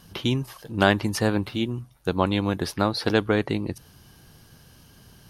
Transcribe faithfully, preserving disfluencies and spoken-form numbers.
On June nineteenth, nineteen seventeen, the monument is now celebrating its